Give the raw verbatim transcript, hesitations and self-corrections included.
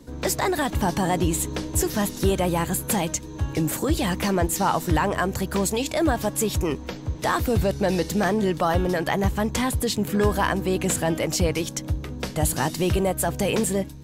ist ein Radfahrparadies zu fast jeder Jahreszeit. Im Frühjahr kann man zwar auf Langarmtrikots nicht immer verzichten, dafür wird man mit Mandelbäumen und einer fantastischen Flora am Wegesrand entschädigt. Das Radwegenetz auf der Insel